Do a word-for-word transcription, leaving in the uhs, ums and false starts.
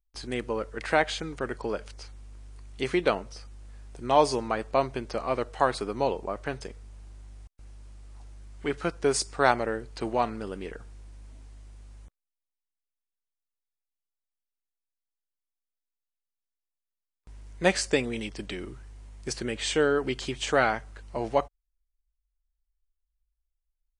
to enable retraction vertical lift. If we don't, the nozzle might bump into other parts of the model while printing. We put this parameter to one millimeter. Next thing we need to do is to make sure we keep track of what